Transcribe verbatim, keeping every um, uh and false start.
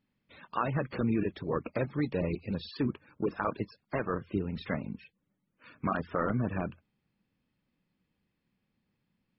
I had commuted to work every day in a suit without its ever feeling strange. My firm had had